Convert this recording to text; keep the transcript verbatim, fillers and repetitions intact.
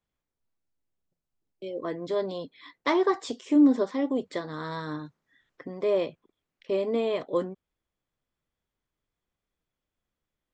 걔 완전히 딸같이 키우면서 살고 있잖아. 근데 걔네 언,